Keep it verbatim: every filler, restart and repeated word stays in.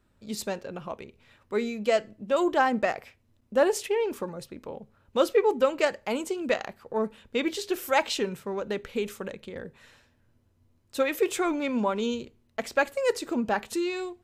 you spent in a hobby, where you get no dime back. That is streaming for most people. Most people don't get anything back, or maybe just a fraction for what they paid for that gear. So if you're throwing in money, expecting it to come back to you,